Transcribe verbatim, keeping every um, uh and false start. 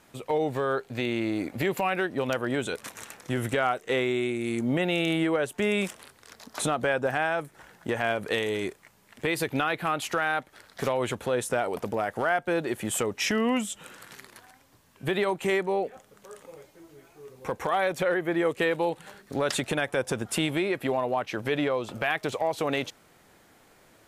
over the viewfinder, you'll never use it. You've got a mini U S B. It's not bad to have. You have a basic Nikon strap. Could always replace that with the Black Rapid if you so choose. Video cable. Proprietary video cable. It lets you connect that to the T V if you want to watch your videos back. There's also an H